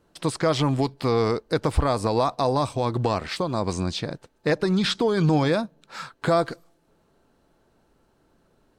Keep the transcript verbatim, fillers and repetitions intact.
что, скажем, вот э, эта фраза «Аллаху Акбар», что она обозначает? Это не что иное, как